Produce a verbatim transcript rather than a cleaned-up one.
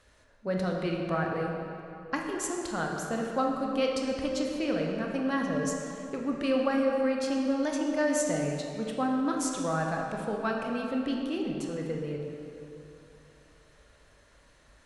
went on Biddy brightly. I think sometimes that if one could get to the pitch of feeling nothing matters, it would be a way of reaching the letting go stage, which one must arrive at before one can even begin to live in the